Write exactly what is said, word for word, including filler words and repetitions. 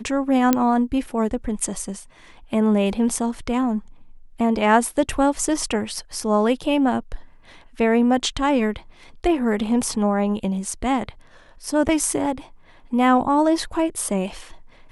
ran on before the princesses and laid himself down, and as the twelve sisters slowly came up, very much tired, they heard him snoring in his bed. So they said, "Now all is quite safe.